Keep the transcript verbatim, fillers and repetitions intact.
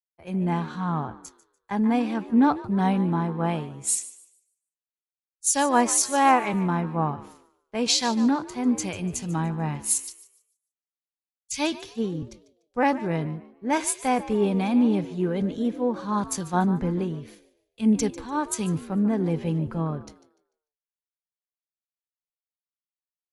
in their heart, and they have not known my ways. So I swear in my wrath, they shall not enter into my rest. Take heed, brethren, lest there be in any of you an evil heart of unbelief, in departing from the living God.